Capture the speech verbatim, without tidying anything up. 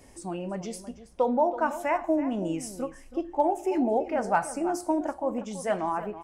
Edson Lima diz que tomou café com o ministro, que confirmou que as vacinas contra a Covid dezenove